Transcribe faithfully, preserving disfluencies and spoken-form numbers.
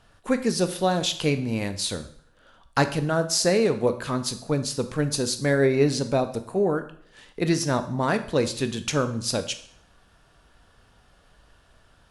Quick as a flash came the answer. I cannot say of what consequence the Princess Mary is about the court. It is not my place to determine such